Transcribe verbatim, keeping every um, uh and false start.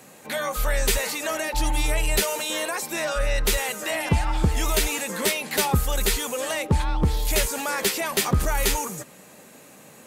Girlfriends that you know that you be hating on me and I still hit that damn. You gon' need a green card for the Cuban link. Cancel my account, I probably move